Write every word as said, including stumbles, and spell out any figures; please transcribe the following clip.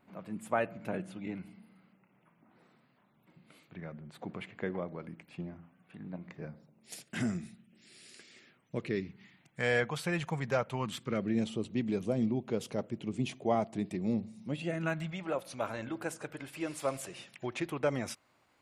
auf den zweiten Teil zu gehen. Obrigado. Desculpa, acho que caiu água ali que tinha. Vielen Dank. Yeah. Ok. É, gostaria de convidar a todos para abrirem as suas Bíblias lá em Lucas capítulo vinte e quatro, trinta e um. Möchte ich einladen, die Bibel aufzumachen in Lukas Kapitel vierundzwanzig. O título da mensagem